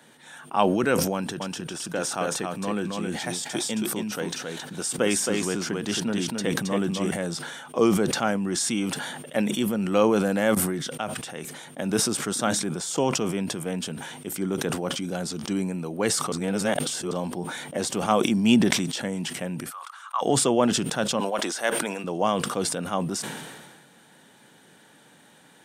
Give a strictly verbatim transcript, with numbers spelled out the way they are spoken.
I would have wanted, wanted to discuss how technology, technology has to infiltrate, infiltrate the spaces where traditionally technology, technology has over time received an even lower than average uptake. And this is precisely the sort of intervention, if you look at what you guys are doing in the West Coast, for example, as to how immediately change can be felt. I also wanted to touch on what is happening in the Wild Coast and how this